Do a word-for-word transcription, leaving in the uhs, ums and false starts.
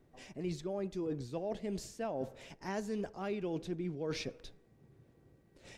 And he's going to exalt himself as an idol to be worshipped.